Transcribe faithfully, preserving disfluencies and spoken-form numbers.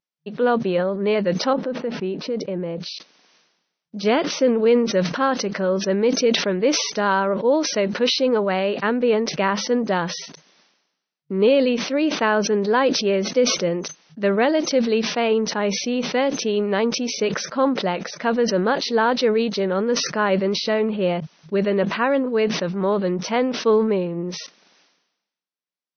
globule near the top of the featured image. Jets and winds of particles emitted from this star are also pushing away ambient gas and dust. Nearly three thousand light-years distant, the relatively faint I C thirteen ninety-six complex covers a much larger region on the sky than shown here, with an apparent width of more than ten full moons.